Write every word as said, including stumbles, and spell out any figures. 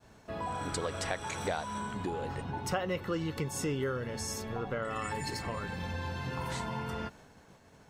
Until like tech got good. Technically, you can see Uranus with a bare eye, just hard.